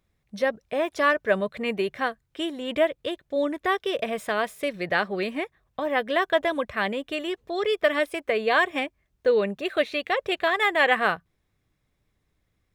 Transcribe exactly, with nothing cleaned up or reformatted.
जब H R प्रमुख ने देखा कि लीडर एक पूर्णता के एहसास से विदा हुए हैं और अगला कदम उठाने के लिए पूरी तरह से तैयार हैं तो उनकी खुशी का ठिकाना न रहा।